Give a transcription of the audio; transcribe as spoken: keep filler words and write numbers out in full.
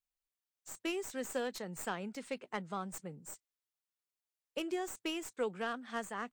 Space research and scientific advancements. India's space program has acted